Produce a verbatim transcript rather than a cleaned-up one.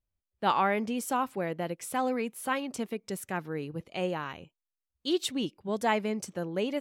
the R and D software that accelerates scientific discovery with A I. Each week, we'll dive into the latest